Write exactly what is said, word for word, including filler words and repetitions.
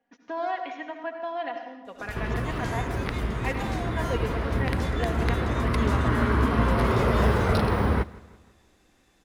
todo, ese no fue todo el asunto. Para acabar de matar, hay veces cuando yo tengo que la, la, la